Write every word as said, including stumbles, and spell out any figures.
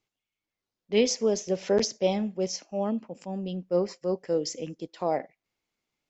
This was the first band with Horn performing both vocals and guitar.